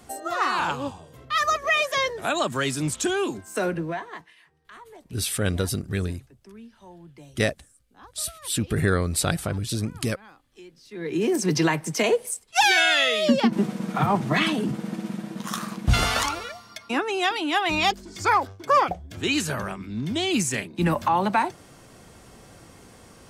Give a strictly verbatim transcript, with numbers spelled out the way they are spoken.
Wow! I love raisins! I love raisins, too. So do I. This friend doesn't really get superhero and sci-fi movies. Doesn't get... It sure is. Would you like to taste? Yay! All right. Yummy, yummy, yummy. It's so good. These are amazing. You know all about